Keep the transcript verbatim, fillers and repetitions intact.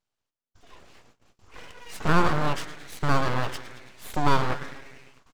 Снова ночь, снова ночь, снова.